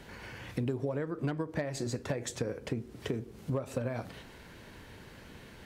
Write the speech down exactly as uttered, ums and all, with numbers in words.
and do whatever number of passes it takes to, to, to rough that out.